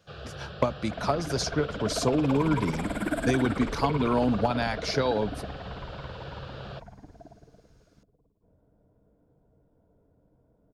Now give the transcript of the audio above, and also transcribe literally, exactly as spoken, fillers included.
But because the scripts were so wordy, they would become their own one-act show of